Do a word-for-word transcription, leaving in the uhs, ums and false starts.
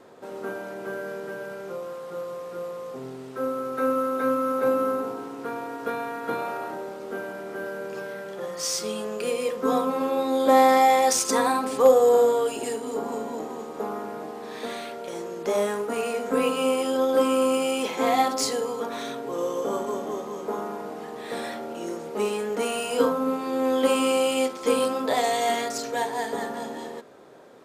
Sing it one last time for you, and then we really have to walk. You've been the only thing that's right.